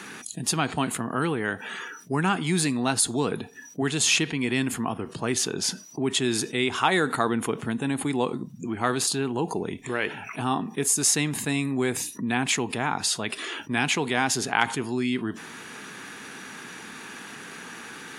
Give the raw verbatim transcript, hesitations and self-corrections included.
And to my point from earlier, we're not using less wood. We're just shipping it in from other places, which is a higher carbon footprint than if we lo- we harvested it locally. Right. Um, it's the same thing with natural gas. Like natural gas is actively re-